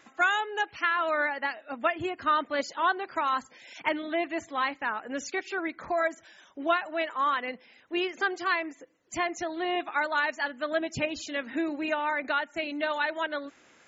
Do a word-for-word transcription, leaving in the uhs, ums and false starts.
from the power that, of what he accomplished on the cross and live this life out. And the scripture records what went on. And we sometimes tend to live our lives out of the limitation of who we are. And God's saying, no, I want to live